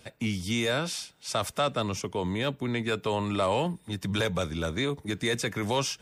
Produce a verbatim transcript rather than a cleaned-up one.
υγείας σε αυτά τα νοσοκομεία που είναι για τον λαό, για την πλέμπα δηλαδή, γιατί έτσι ακριβώς